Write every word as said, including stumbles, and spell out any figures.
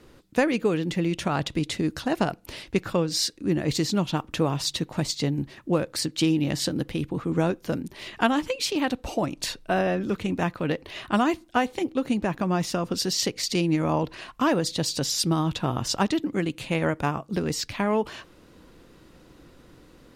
very good until you try to be too clever, because, you know, it is not up to us to question works of genius and the people who wrote them. And I think she had a point, uh, looking back on it. And I, I think looking back on myself as a sixteen-year-old, I was just a smart ass. I didn't really care about Lewis Carroll.